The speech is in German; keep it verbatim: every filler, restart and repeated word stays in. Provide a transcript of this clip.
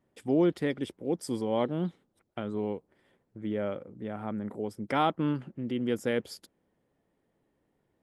wohl täglich Brot zu sorgen. Also wir, wir haben einen großen Garten, in den wir selbst